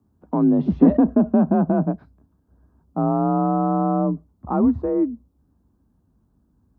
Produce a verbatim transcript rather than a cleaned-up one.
on this shit? uh, I would say